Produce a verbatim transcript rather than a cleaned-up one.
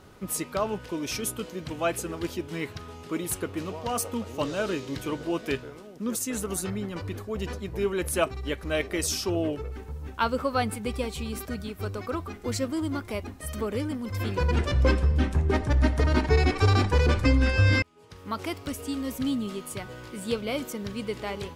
Цікаво, коли щось тут відбувається на вихідних. Порізка пінопласту, фанери, йдуть роботи. Ну всі з розумінням підходять і дивляться, як на якесь шоу. А вихованці дитячої студії «Фотокруг» оживили макет, створили мультфільм. Макет постійно змінюється, з'являються нові деталі.